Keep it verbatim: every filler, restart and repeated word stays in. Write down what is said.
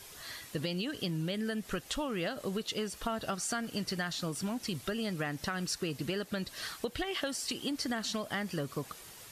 The venue in mainland Pretoria, which is part of Sun International's multi-billion rand Times Square development, will play host to international and local